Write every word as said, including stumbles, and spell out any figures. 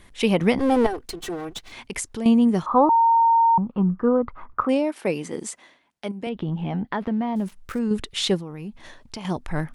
She had written a note to George explaining the whole in good, clear phrases and begging him, as a man of proved chivalry, to help her.